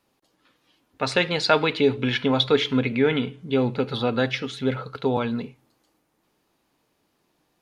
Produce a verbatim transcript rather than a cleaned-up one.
Последние события в ближневосточном регионе делают эту задачу сверхактуальной.